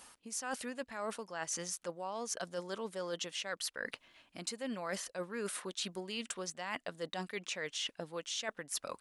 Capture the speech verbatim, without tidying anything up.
He saw through the powerful glasses the walls of the little village of Sharpsburg, and to the north a roof which he believed was that of the Dunkard church of which Shepherd spoke.